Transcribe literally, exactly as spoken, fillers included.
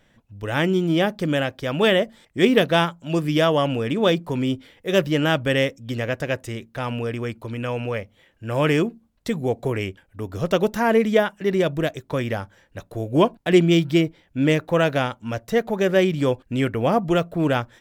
Mbura nyinyi ya kĩmera kĩa mwere yoiraga mũthia wa mweri wa ikũmi ĩgathiĩ na mbere nginya gatagatĩ ka mweri wa ikũmi na ũmwe. No rĩu tiguo kũrĩ, ndũngĩhota gũtarĩria rĩrĩa mbura ĩkoira, na koguo arĩmi aingĩ mekoraga matekũgetha irio nĩ ũndũ wa mbura kura